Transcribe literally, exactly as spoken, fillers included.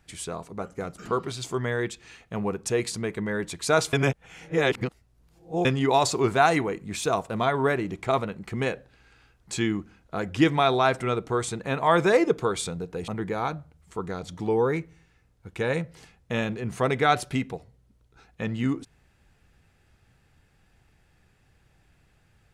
yourself about God's purposes for marriage and what it takes to make a marriage successful. And then, yeah, and you also evaluate yourself. Am I ready to covenant and commit to uh, give my life to another person? And are they the person that they under God for God's glory? Okay, and in front of God's people, and you.